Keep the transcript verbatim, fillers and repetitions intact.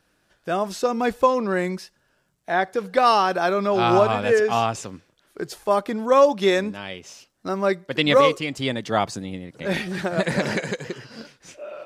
Then all of a sudden my phone rings. Act of God. I don't know oh, what it that's is. That's awesome. It's fucking Rogan. Nice. And I'm like, but then you have A T and T and it drops in the